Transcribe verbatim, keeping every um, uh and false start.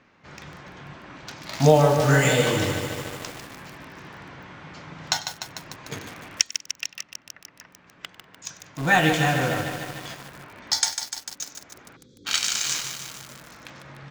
More brain. Very clever.